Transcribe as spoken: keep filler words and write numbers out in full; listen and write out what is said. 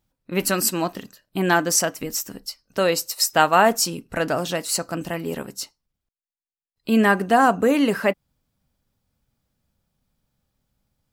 Ведь он смотрит, и надо соответствовать. То есть вставать и продолжать все контролировать. Иногда Белли хотела...